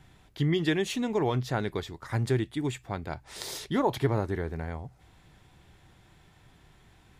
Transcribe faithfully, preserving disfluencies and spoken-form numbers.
김민재는 쉬는 걸 원치 않을 것이고 간절히 뛰고 싶어한다. 이걸 어떻게 받아들여야 되나요?